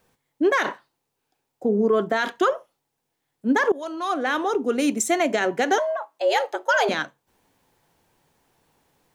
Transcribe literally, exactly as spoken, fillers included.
Ndar ko wuro dartol. Ndar wonno laamorgo leydi Sénégal gadanno e yanta kolonial.